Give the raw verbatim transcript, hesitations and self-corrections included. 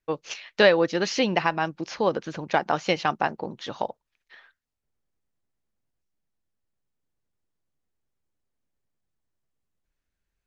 对，我觉得适应的还蛮不错的，自从转到线上办公之后。